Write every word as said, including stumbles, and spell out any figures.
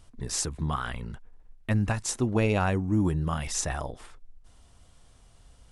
weakness of mine, and that's the way I ruin myself.